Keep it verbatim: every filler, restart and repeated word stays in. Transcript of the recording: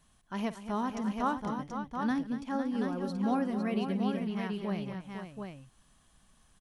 I have thought and thought of it, and I can tell you I was more than ready to meet him halfway.